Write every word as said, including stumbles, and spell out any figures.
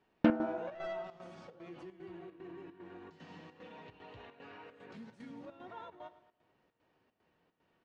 You do what I want.